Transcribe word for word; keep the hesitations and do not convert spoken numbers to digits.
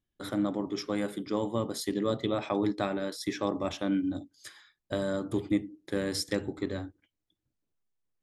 دخلنا برضو شوية في الجافا، بس دلوقتي بقى حولت على السي شارب عشان آه، دوت نت ستاك وكده.